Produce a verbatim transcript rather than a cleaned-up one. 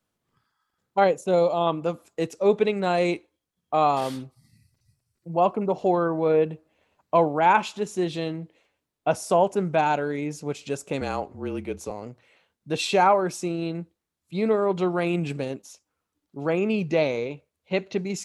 All right, so um, the it's opening night. Um, welcome to Horrorwood. A Rash Decision, Assault and Batteries, which just came out, really good song. The Shower Scene, Funeral Derangements, Rainy Day, Hip to Be